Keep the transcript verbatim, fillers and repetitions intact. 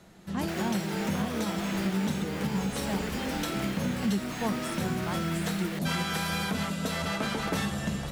I love, I love to adore myself, and of course when life's doing